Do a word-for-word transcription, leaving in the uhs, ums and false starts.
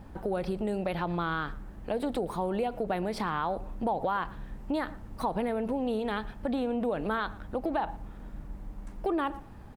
กูอาทิตย์นึงไปทำมาแล้วจู่ๆเขาเรียกกูไปเมื่อเช้าบอกว่าเนี่ยขอภายในวันพรุ่งนี้นะพอดีมันด่วนมากแล้วกูแบบกูนัด